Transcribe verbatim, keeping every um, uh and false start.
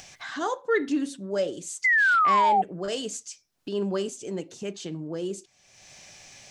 help reduce waste, and waste being waste in the kitchen, waste